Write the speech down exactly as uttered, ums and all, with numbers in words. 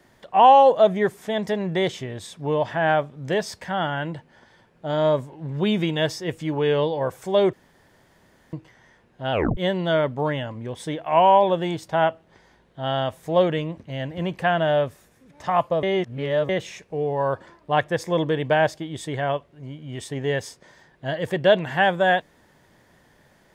All of your Fenton dishes will have this kind of weaviness, if you will, or float uh, in the brim. You'll see all of these type uh, floating in any kind of top of fish, or like this little bitty basket. You see how you see this. Uh, if it doesn't have that,